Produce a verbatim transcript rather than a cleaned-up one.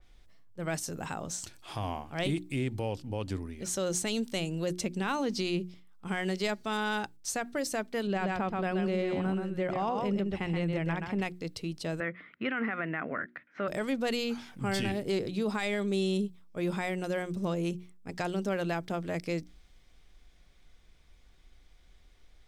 the rest of the house. हाँ, right? ये बहुत बहुत जरूरी है. So the same thing with technology. हरना जे अपना separate separate laptop लेंगे, they're all independent. They're not connected to each other. You don't have a network. So everybody, हरना, you hire me or you hire another employee. मैं कल नू थोड़ा laptop लेके